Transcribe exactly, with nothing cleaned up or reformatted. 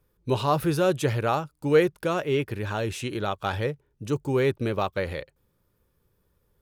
محافظہ Jahra Kuwait کا ایک رہائشی علاقہ ہے جو کویت میں واقع ہے۔